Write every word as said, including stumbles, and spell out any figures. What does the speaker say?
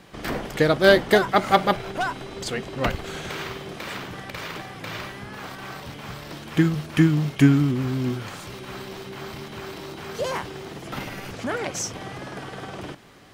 Get up there. Go up, up, up. Sweet. Right. Do, do, do. Yeah. Nice.